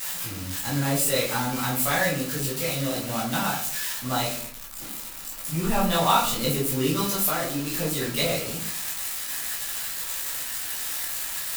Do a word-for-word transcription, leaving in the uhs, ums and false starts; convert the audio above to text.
Mm-hmm. And then I say, I'm, I'm firing you because you're gay. And you're like, no, I'm not. I'm like, you have no option. If it's legal to fire you because you're gay,